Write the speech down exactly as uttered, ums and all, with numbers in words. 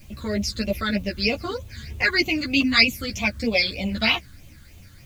cords to the front of the vehicle. Everything can be nicely tucked away in the back.